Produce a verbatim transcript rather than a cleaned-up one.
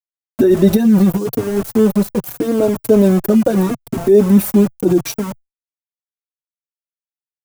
They began devoting resources of Fremantle and Company to baby food production.